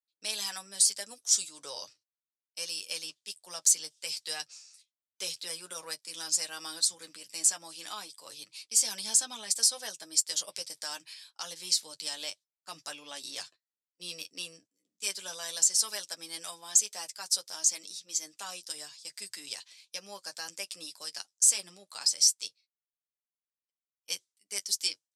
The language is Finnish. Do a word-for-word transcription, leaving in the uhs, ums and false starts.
meillähän on myös sitä muksujudoa, eli, eli pikkulapsille tehtyä, tehtyä judo ruvettiin lanseeraamaan suurin piirtein samoihin aikoihin. Niin se on ihan samanlaista soveltamista, jos opetetaan alle viisivuotiaille kamppailulajia, niin, niin tietyllä lailla se soveltaminen on vaan sitä, että katsotaan sen ihmisen taitoja ja kykyjä ja muokataan tekniikoita sen mukaisesti. Et tietysti